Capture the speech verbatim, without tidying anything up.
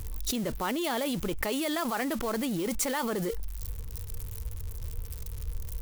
இந்த பனியால இப்படி கையெல்லாம் வறண்டு போறது எரிச்சலா வருது.